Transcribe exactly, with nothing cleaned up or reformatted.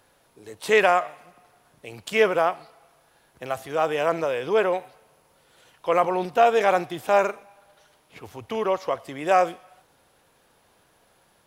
lechera, en quiebra, en la ciudad de Aranda de Duero, con la voluntad de garantizar su futuro, su actividad